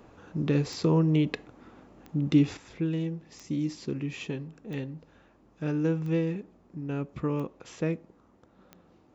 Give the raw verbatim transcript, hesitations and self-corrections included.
Desonide Difflam C Solution and Aleve Naproxen